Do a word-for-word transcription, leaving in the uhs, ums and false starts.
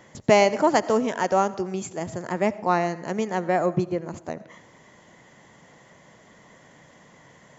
spare because I told him I don't want to miss lesson. I very 乖 one. I mean I'm very obedient last time.